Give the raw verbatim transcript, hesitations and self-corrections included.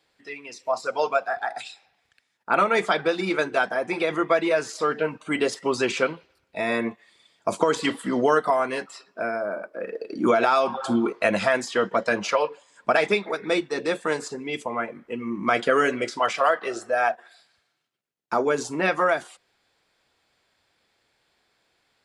Everything is possible, but I, I I don't know if I believe in that. I think everybody has certain predisposition, and of course, if you work on it, uh, you're allowed to enhance your potential. But I think what made the difference in me for my in my career in mixed martial art is that I was never a